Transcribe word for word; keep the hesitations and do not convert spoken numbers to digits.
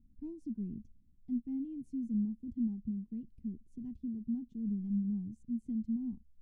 Pearls agreed, and Fanny and Susan muffled him up in a great coat so that he looked much older than he was, and sent him off.